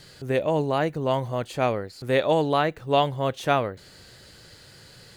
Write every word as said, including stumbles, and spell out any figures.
They all like long hot showers. They all like long hot showers.